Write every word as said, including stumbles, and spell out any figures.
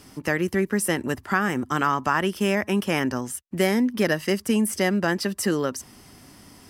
thirty-three percent with Prime on all body care and candles. Then get a fifteen stem bunch of tulips